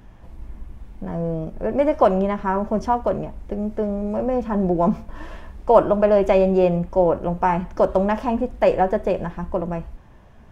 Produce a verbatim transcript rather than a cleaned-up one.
ไม่ได้กดอย่างนี้นะคะบางคนชอบกดเนี่ยตึงๆไม่ไม่ทันบวมกดลงไปเลยใจเย็นๆกดลงไปกดตรงหน้าแข้งที่เตะแล้วจะเจ็บนะคะกดลงไป